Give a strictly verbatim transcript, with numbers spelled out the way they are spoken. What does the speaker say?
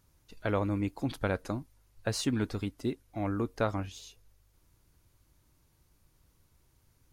alors nommé comte palatin, assume l'autorité en Lotharingie.